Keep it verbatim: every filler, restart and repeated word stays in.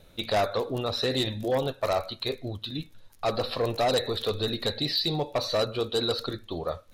indicato una serie di buone pratiche utili ad affrontare questo delicatissimo passaggio della scrittura.